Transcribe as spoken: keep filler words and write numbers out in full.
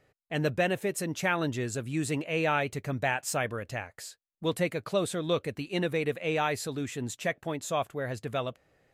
and the benefits and challenges of using A I to combat cyber attacks. We'll take a closer look at the innovative A I solutions Check Point Software has developed